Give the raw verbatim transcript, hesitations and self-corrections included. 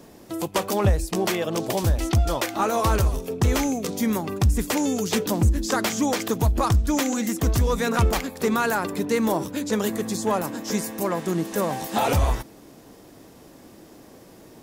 Faut pas qu'on laisse mourir nos promesses, non. Alors alors, t'es où? Tu manques, c'est fou, j'y pense. Chaque jour, je te vois partout. Ils disent que tu reviendras pas, que t'es malade, que t'es mort. J'aimerais que tu sois là, juste pour leur donner tort. Alors